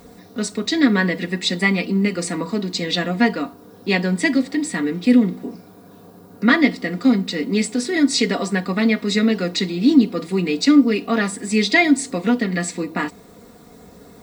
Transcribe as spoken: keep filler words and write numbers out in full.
Rozpoczyna manewr wyprzedzania innego samochodu ciężarowego, jadącego w tym samym kierunku. Manewr ten kończy, nie stosując się do oznakowania poziomego, czyli linii podwójnej ciągłej, oraz zjeżdżając z powrotem na swój pas.